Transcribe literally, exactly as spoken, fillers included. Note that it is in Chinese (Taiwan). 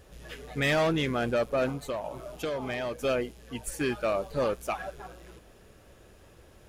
没有你们的奔走，就没有这一次的特展。